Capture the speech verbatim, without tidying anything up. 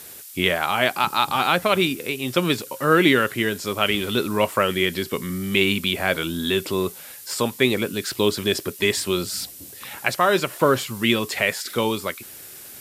Yeah, I, I I thought he, in some of his earlier appearances, I thought he was a little rough around the edges, but maybe had a little something, a little explosiveness. But this was, as far as a first real test goes, like